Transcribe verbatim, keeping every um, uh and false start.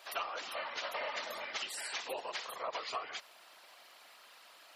Да, и снова провожаю.